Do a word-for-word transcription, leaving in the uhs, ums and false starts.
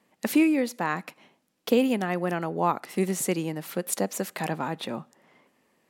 A few years back, Katie and I went on a walk through the city in the footsteps of Caravaggio.